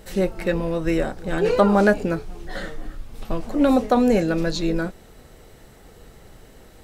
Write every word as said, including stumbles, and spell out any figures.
هيك مواضيع يعني طمنتنا، كنا مطمنين لما جينا.